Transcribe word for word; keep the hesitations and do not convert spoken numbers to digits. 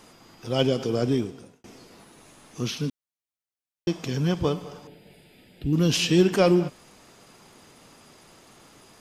राजा तो राजा ही होता है। उसने कहने पर तूने शेर का रूप